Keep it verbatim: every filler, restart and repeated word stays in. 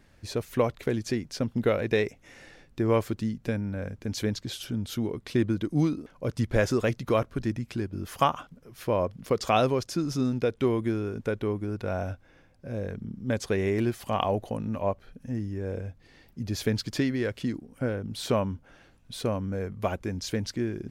i så flot kvalitet, som den gør i dag. Det var fordi den, den svenske censur klippede det ud, og de passede rigtig godt på det, de klippede fra. For, for tredive års tid siden, der dukkede der, dukkede der øh, materiale fra afgrunden op i, øh, i det svenske tv-arkiv, øh, som, som øh, var den svenske